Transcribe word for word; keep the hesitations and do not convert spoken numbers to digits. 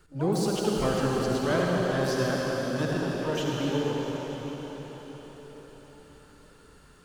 No such departure was as radical as that of the method of crushing the ore.